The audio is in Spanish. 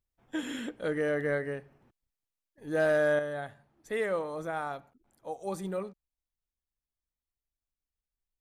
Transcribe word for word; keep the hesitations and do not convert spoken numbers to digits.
Ok, ok, ok. Ya, ya, ya, ya. Sí, o, o sea, o, o si no,